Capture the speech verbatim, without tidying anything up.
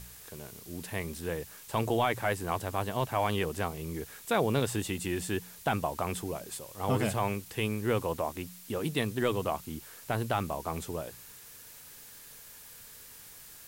可能 Wu-Tang 之类的，从国外开始，然后才发现哦，台湾也有这样的音乐。在我那个时期，其实是蛋堡刚出来的时候，然后我是从听热狗大鸡，有一点热狗大鸡，但是蛋堡刚出来。